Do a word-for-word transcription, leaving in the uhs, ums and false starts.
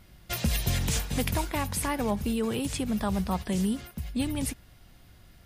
នៅក្នុងការផ្សាយរបស់ វី អូ เอ ជាបន្តបន្ទាប់ទៅនេះយើងមាន